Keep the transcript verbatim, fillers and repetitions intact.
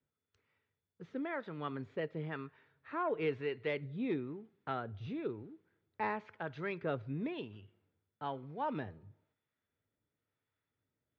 The Samaritan woman said to him, "How is it that you, a Jew, ask a drink of me, a woman